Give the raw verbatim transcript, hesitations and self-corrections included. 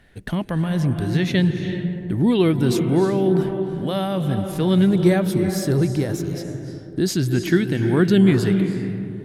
the compromising position, the ruler of this world, love, and filling in the gaps with silly guesses. This is The Truth in Words and Music.